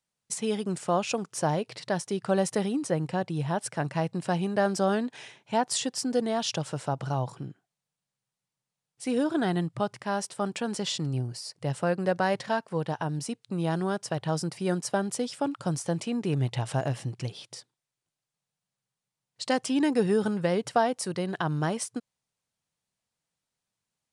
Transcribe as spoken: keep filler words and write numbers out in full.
Die bisherigen Forschung zeigt, dass die Cholesterinsenker, die Herzkrankheiten verhindern sollen, herzschützende Nährstoffe verbrauchen. Sie hören einen Podcast von Transition News. Der folgende Beitrag wurde am siebten Januar zweitausendvierundzwanzig von Konstantin Demeter veröffentlicht. Statine gehören weltweit zu den am meisten